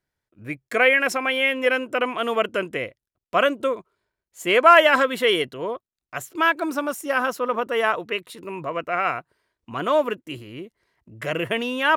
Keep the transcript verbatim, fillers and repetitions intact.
विक्रयणसमये निरन्तरम् अनुवर्तन्ते, परन्तु सेवायाः विषये तु अस्माकं समस्याः सुलभतया उपेक्षितुं भवतः मनोवृत्तिः गर्हणीया।